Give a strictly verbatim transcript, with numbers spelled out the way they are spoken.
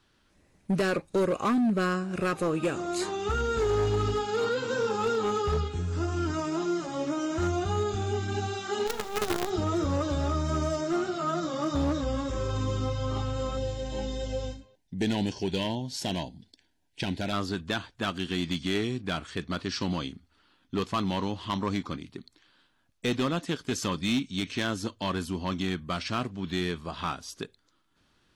در قرآن و روایات. به نام خدا. سلام. کمتر از ده دقیقه دیگه در خدمت شماییم. لطفاً ما رو همراهی کنید. عدالت اقتصادی یکی از آرزوهای بشر بوده و هست.